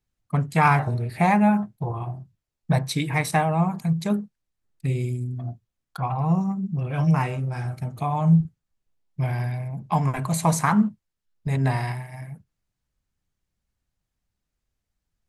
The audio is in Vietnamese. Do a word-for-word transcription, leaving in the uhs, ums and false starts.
con trai của người khác á, của bà chị hay sao đó thăng chức, thì có người ông này và thằng con, và ông này có so sánh nên là